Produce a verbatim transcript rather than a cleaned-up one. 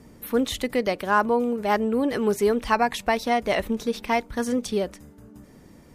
Fundstücke der Grabungen werden nun im Museum Tabakspeicher der Öffentlichkeit präsentiert.